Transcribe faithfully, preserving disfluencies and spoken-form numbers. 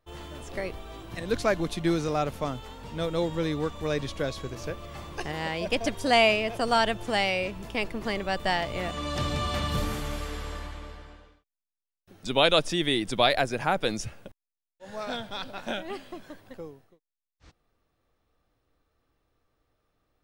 That's great. And it looks like what you do is a lot of fun. No, no really work-related stress for this, eh? Uh, you get to play. It's a lot of play. You can't complain about that. Yeah. Dubai dot T V, Dubai as it happens. Cool.